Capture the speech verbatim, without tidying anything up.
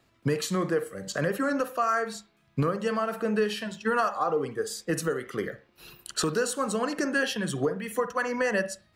Makes no difference. And if you're in the fives, knowing the amount of conditions, you're not autoing this. It's very clear. So this one's only condition is win before twenty minutes